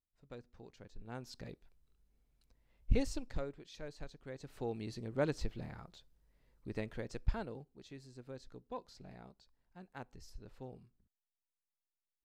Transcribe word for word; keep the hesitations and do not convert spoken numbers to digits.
for both portrait and landscape. Here's some code which shows how to create a form using a relative layout. We then create a panel which uses a vertical box layout and add this to the form.